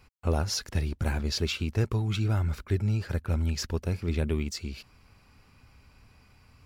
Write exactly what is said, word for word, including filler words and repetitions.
Hlas, který právě slyšíte, používám v klidných reklamních spotech vyžadujících